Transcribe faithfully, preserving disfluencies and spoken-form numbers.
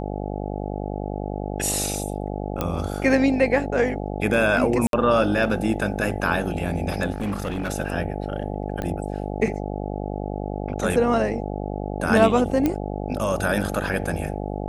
اخ. كده مين نجح طيب؟ كده مين اول كسب؟ مره اللعبه دي تنتهي بتعادل، يعني ان احنا الاثنين مختارين نفس الحاجه، فيعني غريبه. طيب السلام عليكم. نلعب واحدة تعالي. تانية؟ اه تعالي نختار حاجه تانية.